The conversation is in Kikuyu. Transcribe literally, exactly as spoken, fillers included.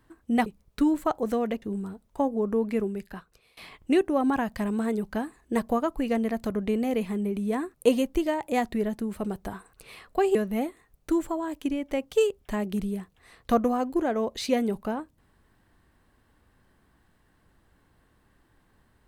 na tuba ũthondeke uma, koguo ndũngĩrũmĩka. Nĩ ũndũ wa marakara ma nyoka na kwaga kũiganĩra tondũ ndĩnerĩhanĩria, ĩgĩtiga yatuĩra tuba mata. Kwa ihiothe, tuba wakirĩte ki tangiria tondũ wa nguraro cia nyoka